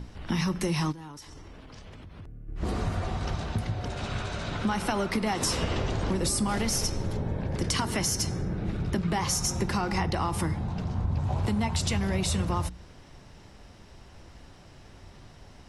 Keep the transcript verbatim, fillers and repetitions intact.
I hope they held out. My fellow cadets were the smartest, the toughest, the best the C O G had to offer. The next generation of officers.